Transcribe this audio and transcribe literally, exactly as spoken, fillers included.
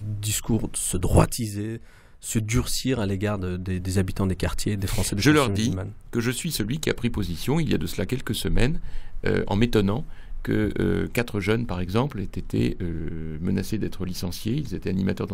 discours se droitiser, se durcir à l'égard de, des, des habitants des quartiers, des Français de Je leur dis musulmane. que je suis celui qui a pris position, il y a de cela quelques semaines, euh, en m'étonnant que euh, quatre jeunes, par exemple, aient été euh, menacés d'être licenciés. Ils étaient animateurs